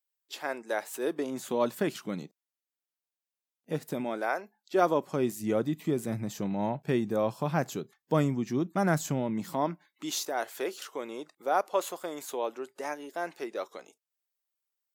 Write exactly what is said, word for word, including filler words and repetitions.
چند لحظه به این سوال فکر کنید. احتمالاً جوابهای زیادی توی ذهن شما پیدا خواهد شد. با این وجود من از شما میخوام بیشتر فکر کنید و پاسخ این سوال رو دقیقاً پیدا کنید.